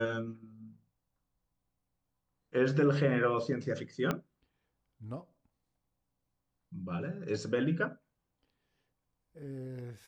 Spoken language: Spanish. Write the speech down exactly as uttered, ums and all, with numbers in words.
¿Es del género ciencia ficción? No. Vale. ¿Es bélica? Eh,